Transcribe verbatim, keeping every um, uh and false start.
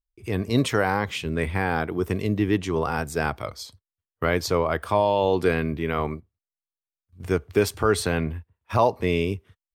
an interaction they had with an individual at Zappos, right? So I called and, you know, the this person helped me